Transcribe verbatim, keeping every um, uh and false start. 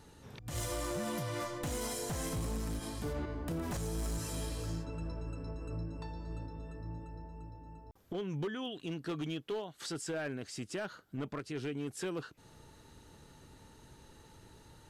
Он блюл инкогнито в социальных сетях на протяжении целых